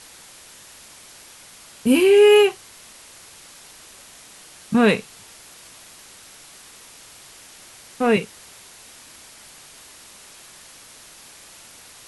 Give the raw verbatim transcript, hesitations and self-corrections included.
ええー、はい、はい。